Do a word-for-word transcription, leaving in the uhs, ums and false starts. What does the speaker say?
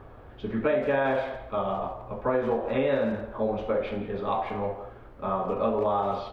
So if you're paying cash, uh, appraisal and home inspection is optional, uh, but otherwise